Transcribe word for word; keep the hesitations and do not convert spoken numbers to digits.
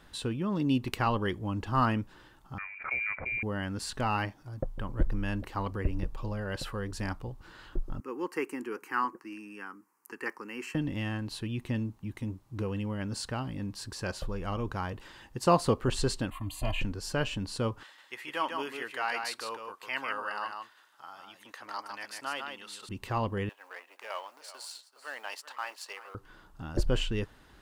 So you only need to calibrate one time. Uh, where in the sky, I don't recommend calibrating at Polaris, for example. Uh, but we'll take into account the um, the declination, and so you can you can go anywhere in the sky and successfully auto guide. It's also persistent from session to session. So if you don't, if you don't move, move your guide, guide scope, scope or camera, camera around, around uh, you, you can come, come out the next, next night and you'll still be calibrated and ready to go. And this is a very nice time saver, uh, especially if